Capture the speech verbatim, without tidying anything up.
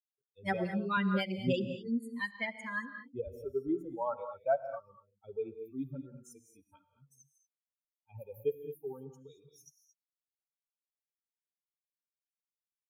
Now, were you on medications at that time? Yeah, so the reason why, at that time, I weighed three hundred sixty pounds. I had a fifty-four inch waist.